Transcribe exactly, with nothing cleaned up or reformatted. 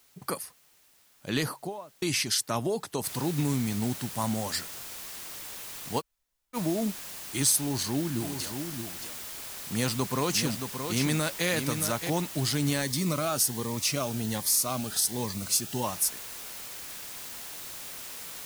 Легко отыщешь того, кто в трудную минуту поможет. Вот живу и служу людям. Между прочим, Между прочим именно этот именно закон э... уже не один раз выручал меня в самых сложных ситуациях.